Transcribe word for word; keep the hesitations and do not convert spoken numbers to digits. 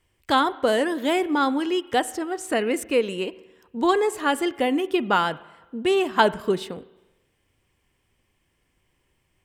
کام پر غیر معمولی customer service کے لیے بونس حاصل کرنے کے بعد بے حد خوش ہوں۔